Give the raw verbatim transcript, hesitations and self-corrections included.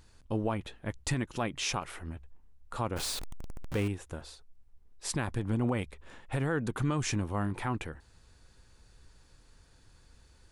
A white, actinic light shot from it, caught us, bathed us. Snap had been awake, had heard the commotion of our encounter.